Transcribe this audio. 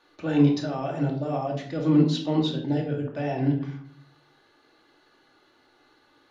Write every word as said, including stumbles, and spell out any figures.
playing guitar in a large, government-sponsored neighborhood band.